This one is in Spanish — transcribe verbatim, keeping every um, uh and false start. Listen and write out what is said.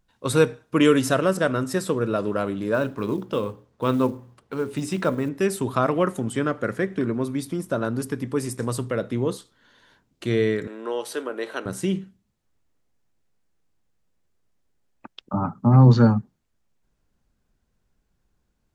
O sea, de priorizar las ganancias sobre la durabilidad del producto, cuando eh, físicamente su hardware funciona perfecto y lo hemos visto instalando este tipo de sistemas operativos que no se manejan así. Ajá, o sea,